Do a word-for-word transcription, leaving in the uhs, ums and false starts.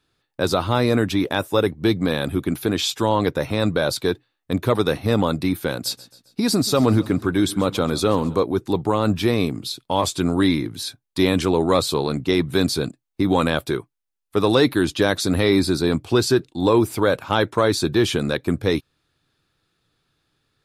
As a high-energy, athletic big man who can finish strong at the handbasket and cover the hem on defense. He isn't someone who can produce much on his own, but with LeBron James, Austin Reeves, D'Angelo Russell, and Gabe Vincent, he won't have to. For the Lakers, Jackson Hayes is an implicit, low-threat, high-price addition that can pay